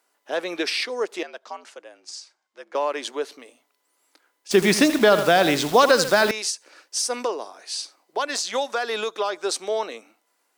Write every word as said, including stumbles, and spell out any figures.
having the surety and the confidence that God is with me. So if you think about valleys, what does valleys symbolize? What does your valley look like this morning?